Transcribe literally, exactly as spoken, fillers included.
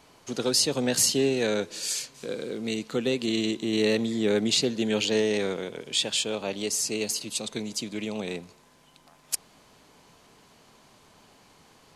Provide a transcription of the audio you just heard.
Je voudrais aussi remercier euh, euh, mes collègues et, et amis euh, Michel Desmurget, euh, chercheur à l'I S C, Institut de sciences cognitives de Lyon, et